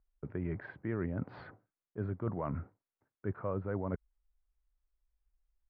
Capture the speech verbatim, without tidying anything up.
the experience is a good one, because they want to